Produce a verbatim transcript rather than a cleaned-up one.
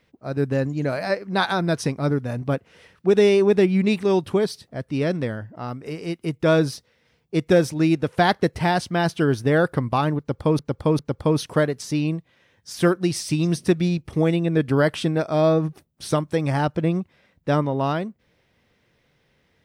other than, you know, I, not, I'm not saying other than, but with a, with a unique little twist at the end there. Um, it, it, it does, it does lead, the fact that Taskmaster is there combined with the post, the post, the post credit scene certainly seems to be pointing in the direction of something happening down the line.